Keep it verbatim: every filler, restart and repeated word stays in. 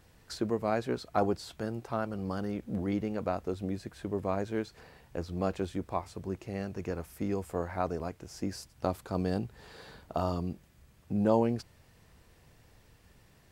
supervisors, I would spend time and money reading about those music supervisors as much as you possibly can to get a feel for how they like to see stuff come in. Um, knowing